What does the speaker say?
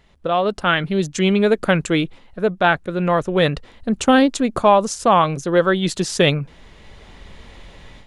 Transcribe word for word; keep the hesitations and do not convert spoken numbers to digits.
But all the time he was dreaming of the country at the back of the north wind and trying to recall the songs the river used to sing.